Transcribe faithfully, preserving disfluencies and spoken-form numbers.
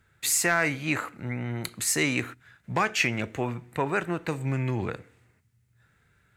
Вся їх, все їх бачення повернуто в минуле.